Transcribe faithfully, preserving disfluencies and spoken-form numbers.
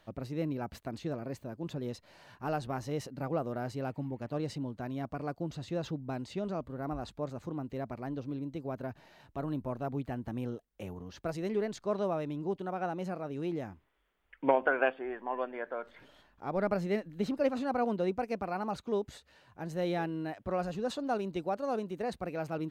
el president i l'abstenció de la resta de consellers a les bases reguladores i a la convocatòria simultània per la concessió de subvencions al programa d'esports de Formentera per l'any dos mil vint-i-quatre per un import de vuitanta mil euros. President Llorenç Córdoba, benvingut una vegada més a Ràdio Illa. Moltes gràcies, molt bon dia a tots. A veure, president, deixi'm que li faci una pregunta. Ho dic perquè parlant amb els clubs ens deien però les ajudes són del vint-i-quatre o del vint-i-tres, perquè les del